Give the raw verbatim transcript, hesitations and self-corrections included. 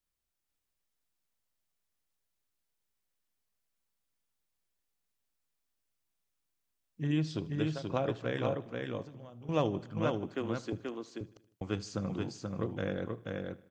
Isso, deixar Isso, claro para deixa ele, ó, claro para ele, ó, não anula outro, não é porque você conversando, conversando, é,